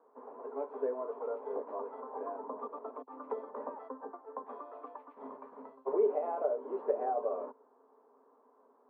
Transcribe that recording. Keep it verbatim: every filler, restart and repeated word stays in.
As much as they want to put up with it, probably bad. We had a, used to have a